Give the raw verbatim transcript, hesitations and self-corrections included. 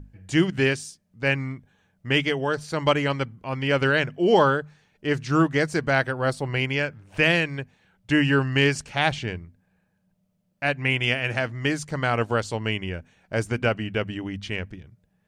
do this than make it worth somebody on the on the other end. Or if Drew gets it back at WrestleMania, then do your Miz cash in at Mania and have Miz come out of WrestleMania as the W W E champion.